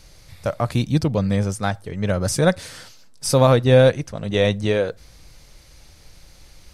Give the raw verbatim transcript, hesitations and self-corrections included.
aki YouTube-on néz, az látja, hogy miről beszélek. Szóval, hogy uh, itt van ugye egy uh,